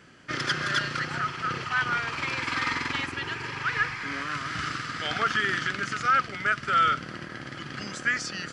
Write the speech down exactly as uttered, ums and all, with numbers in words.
Bon, moi, j'ai le nécessaire pour mettre, euh, pour te booster s'il